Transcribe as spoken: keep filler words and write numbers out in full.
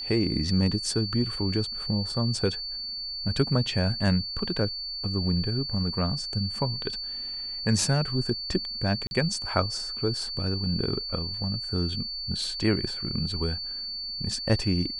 haze made it so beautiful just before sunset. I took my chair and put it out of the window upon the grass, then followed it, and sat with it tipped back against the house, close by the window of one of those mysterious rooms where Miss Etty